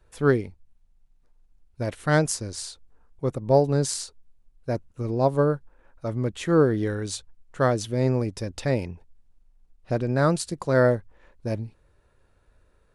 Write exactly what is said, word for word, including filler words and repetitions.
three. That Francis, with a boldness that the lover of maturer years tries vainly to attain, had announced to Clara that